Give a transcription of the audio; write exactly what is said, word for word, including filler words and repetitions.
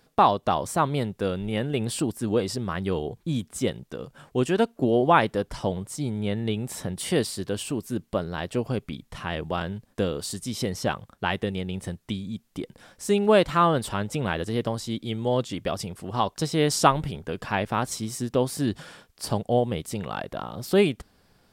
报道上面的年龄数字我也是蛮有意见的。我觉得国外的统计年龄层确实的数字本来就会比台湾的实际现象来的年龄层低一点，是因为他们传进来的这些东西 emoji 表情符号这些商品的开发其实都是从欧美进来的啊，所以